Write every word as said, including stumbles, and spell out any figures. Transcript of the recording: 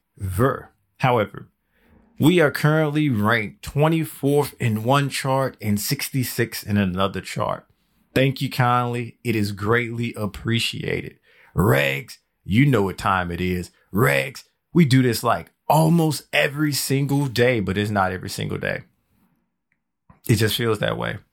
However, we are currently ranked twenty-fourth in one chart and sixty-sixth in another chart. Thank you kindly. It is greatly appreciated. Regs, you know what time it is. Regs, we do this like almost every single day, but it's not every single day. It just feels that way.